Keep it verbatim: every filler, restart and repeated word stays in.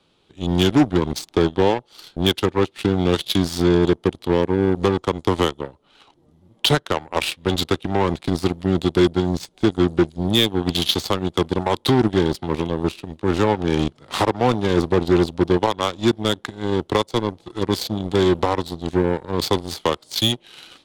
i nie lubiąc tego, nie czerpać przyjemności z repertuaru belkantowego. Czekam, aż będzie taki moment, kiedy zrobimy tutaj Donizettiego i Belliniego, gdzie czasami ta dramaturgia jest może na wyższym poziomie i harmonia jest bardziej rozbudowana, jednak praca nad Rossinim daje bardzo dużo satysfakcji.